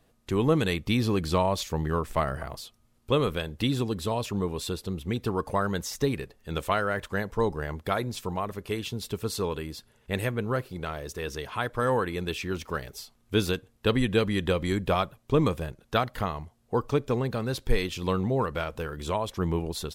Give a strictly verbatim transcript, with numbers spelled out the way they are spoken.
to eliminate diesel exhaust from your firehouse. Plimavent diesel exhaust removal systems meet the requirements stated in the Fire Act Grant Program Guidance for Modifications to Facilities and have been recognized as a high priority in this year's grants. Visit w w w dot plimavent dot com or click the link on this page to learn more about their exhaust removal system.